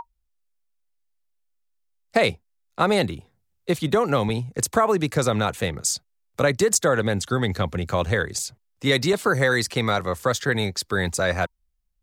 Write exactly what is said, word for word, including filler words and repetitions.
Hey, I'm Andy. If you don't know me, it's probably because I'm not famous. But I did start a men's grooming company called Harry's. The idea for Harry's came out of a frustrating experience I had.